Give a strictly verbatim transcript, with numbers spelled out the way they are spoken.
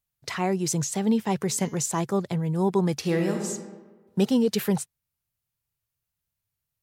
Tire using seventy-five percent recycled and renewable materials, making a difference